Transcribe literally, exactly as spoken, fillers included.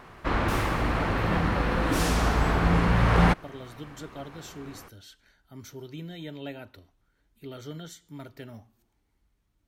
Per les dotze cordes solistes, amb sordina i en legato, i les ones Martenot.